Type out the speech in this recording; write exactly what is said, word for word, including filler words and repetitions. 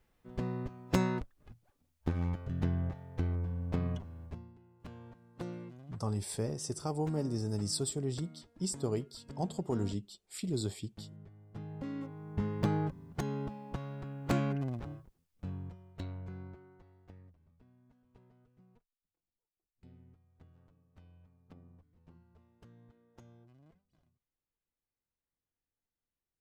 Dans les faits, ses travaux mêlent des analyses sociologiques, historiques, anthropologiques, philosophiques.